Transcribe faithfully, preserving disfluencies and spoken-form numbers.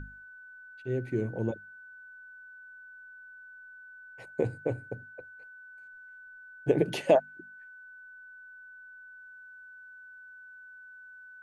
Şey yapıyor olay. Demek ki